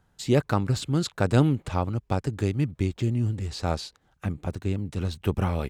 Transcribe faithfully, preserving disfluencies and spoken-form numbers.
سیاہ کمرس منز قدم تھاونہٕ پتہٕ گٔیۍ مےٚ بے چینی ہُند احساس ، امہ پتہٕ گٔیم دلس دُبرایہ ۔